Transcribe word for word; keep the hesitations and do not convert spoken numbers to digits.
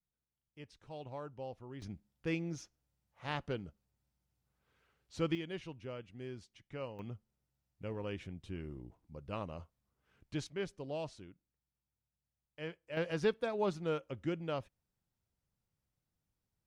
It's called hardball for a reason. Things happen. So the initial judge, Miz Chacon, no relation to Madonna, dismissed the lawsuit as if that wasn't a, a good enough